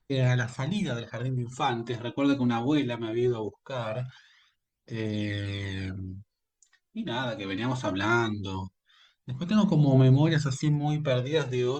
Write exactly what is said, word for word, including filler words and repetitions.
Eh, a la salida del jardín de infantes, recuerdo que una abuela me había ido a buscar. eh, y nada, que veníamos hablando. Después tengo como memorias así muy perdidas de